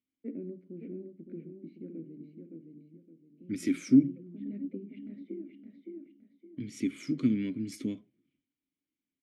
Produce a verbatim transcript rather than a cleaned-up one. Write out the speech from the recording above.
un autre jour pour que vous puissiez revenir. Mais c'est fou. Mais c'est fou quand même comme histoire.